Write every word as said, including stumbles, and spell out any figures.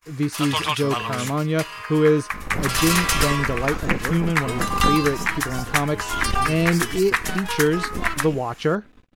V C's Joe Caramagna, who is a ding-dong delight of a human, one of my favorite people in comics, and it features the Watcher,